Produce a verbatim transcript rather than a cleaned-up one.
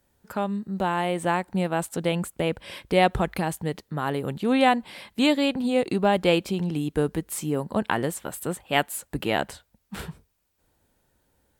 Willkommen bei Sag mir, was du denkst, Babe, der Podcast mit Marley und Julian. Wir reden hier über Dating, Liebe, Beziehung und alles, was das Herz begehrt.